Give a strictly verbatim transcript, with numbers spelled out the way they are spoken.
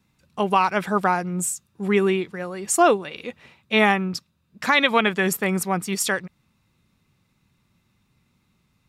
a lot of her runs really, really slowly. And kind of one of those things once you start